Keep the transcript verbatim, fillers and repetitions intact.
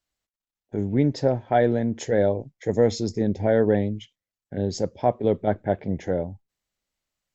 The Uinta Highland Trail traverses the entire range and is a popular backpacking trail.